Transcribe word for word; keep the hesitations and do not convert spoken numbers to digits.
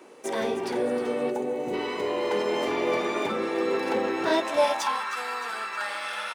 I do. I'd let you go away.